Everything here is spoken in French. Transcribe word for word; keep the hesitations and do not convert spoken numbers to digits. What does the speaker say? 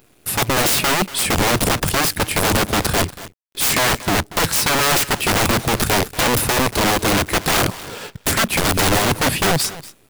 formation sur l'entreprise que tu vas rencontrer, sur le personnage que tu vas rencontrer, homme, femme, ton interlocuteur, plus tu vas gagner en confiance.